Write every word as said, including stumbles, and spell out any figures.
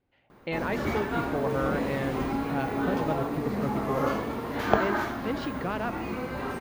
And I spoke before her, and, uh, a bunch of other people spoke before her, and then she got up